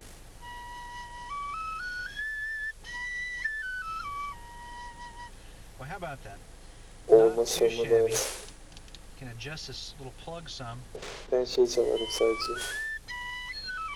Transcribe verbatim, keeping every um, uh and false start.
Well, how about that? Olmasa olmadan. Can adjust this little plug some. Ben şey çalarım sadece.